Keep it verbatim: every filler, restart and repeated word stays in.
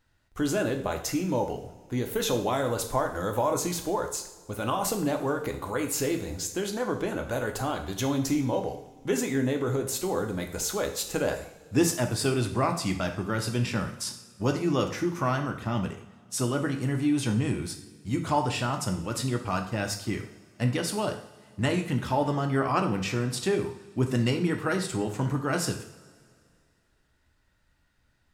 Presented by T-Mobile, the official wireless partner of Odyssey Sports. With an awesome network and great savings, there's never been a better time to join T-Mobile. Visit your neighborhood store to make the switch today. This episode is brought to you by Progressive Insurance. Whether you love true crime or comedy, celebrity interviews or news, you call the shots on what's in your podcast queue. And guess what? Now you can call them on your auto insurance too, with the Name Your Price tool from Progressive.